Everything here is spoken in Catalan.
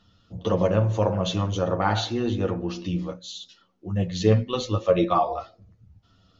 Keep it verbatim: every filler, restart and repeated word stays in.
Trobarem formacions herbàcies i arbustives, un exemple és la farigola.